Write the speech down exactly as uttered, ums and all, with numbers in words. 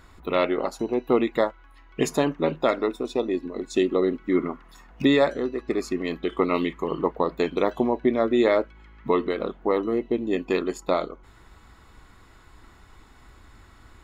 Contrario a su retórica, está implantando el socialismo del siglo veintiuno vía el decrecimiento económico, lo cual tendrá como finalidad volver al pueblo dependiente del Estado.